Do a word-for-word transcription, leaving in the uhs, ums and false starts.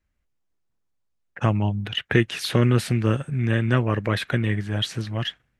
Tamamdır. Peki sonrasında ne, ne var? Başka ne egzersiz var?